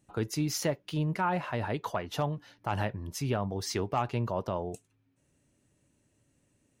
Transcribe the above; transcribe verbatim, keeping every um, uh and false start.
佢知石建街係喺葵涌，但係唔知有冇小巴經嗰度